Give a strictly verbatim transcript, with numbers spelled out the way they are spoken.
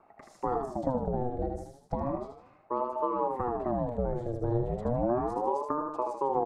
Let's start. Waiting for you from the commercials, mind your tongue. This part is seen